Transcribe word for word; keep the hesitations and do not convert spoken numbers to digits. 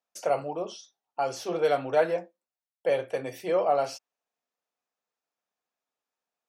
extramuros, al sur de la muralla, perteneció a las